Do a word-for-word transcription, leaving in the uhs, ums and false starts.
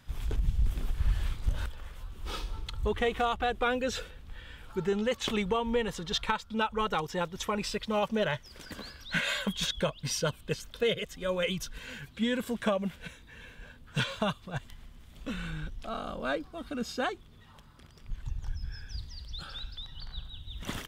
Okay, carpet bangers, within literally one minute of just casting that rod out, I had the twenty-six and a half minute. I've just got myself this thirty oh eight, beautiful common. Oh, wait. Oh, wait, what can I say?